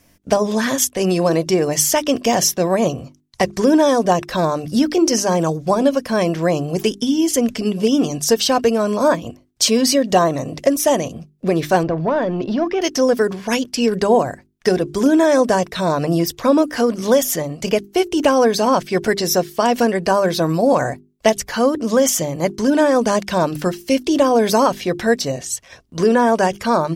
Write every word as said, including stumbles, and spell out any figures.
The last thing you want to do is second-guess the ring. At Blue Nile dot com, you can design a one-of-a-kind ring with the ease and convenience of shopping online. Choose your diamond and setting. When you find the one, you'll get it delivered right to your door. Go to Blue Nile dot com and use promo code LISTEN to get fifty dollars off your purchase of five hundred dollars or more. That's code LISTEN at Blue Nile dot com for fifty dollars off your purchase. Blue Nile dot com,